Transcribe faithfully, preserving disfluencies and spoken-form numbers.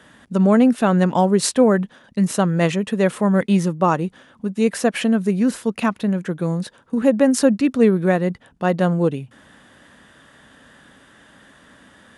The morning found them all restored, in some measure, to their former ease of body, with the exception of the youthful captain of dragoons, who had been so deeply regretted by Dunwoodie.